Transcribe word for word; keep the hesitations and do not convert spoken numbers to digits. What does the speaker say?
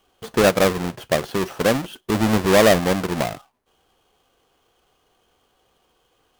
Els teatres units pels seus fronts és inusual al món romà.